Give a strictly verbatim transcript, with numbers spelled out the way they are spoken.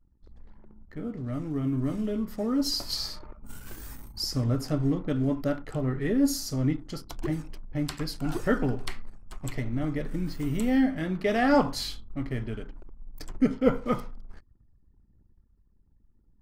Good, run, run, run, little forests. So let's have a look at what that color is. So I need just to paint, paint this one purple. Okay, now get into here and get out. Okay, I did it.